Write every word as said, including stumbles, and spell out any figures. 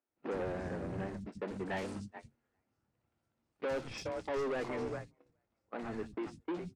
nineteen seventy-nine. Dodge Volkswagen one fifty.